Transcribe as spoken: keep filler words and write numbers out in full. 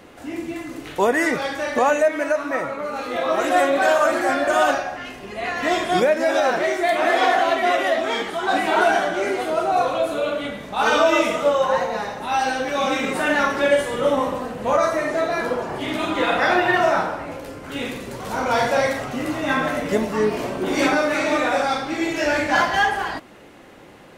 Ori, call them middle में. Ori center, Ori center. Where they are? थोड़ा centre में. किम लोग क्या? क्या नहीं होगा? किम. हम राइट साइड. किम नहीं यहाँ पे. किम. किम हम नहीं होगा. किम इधर राइट.